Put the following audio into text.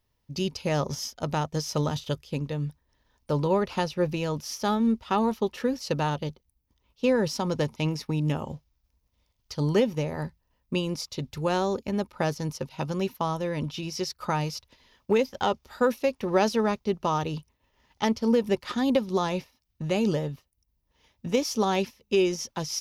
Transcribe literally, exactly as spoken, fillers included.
details about the celestial kingdom. The Lord has revealed some powerful truths about it. Here are some of the things we know. To live there means to dwell in the presence of Heavenly Father and Jesus Christ with a perfect resurrected body, and to live the kind of life they live. This life is a